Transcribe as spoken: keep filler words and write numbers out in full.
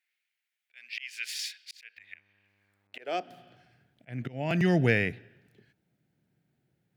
Then Jesus said to him, "Get up and go on your way.